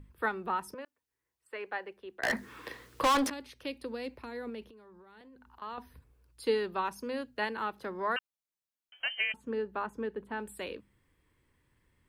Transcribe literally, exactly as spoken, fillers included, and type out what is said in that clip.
from Vossmuth, Saved by the Keeper. Colin Touch kicked away Pyro, making a run off to Vossmuth, then off to Roar. Vossmuth, Vossmuth attempt save.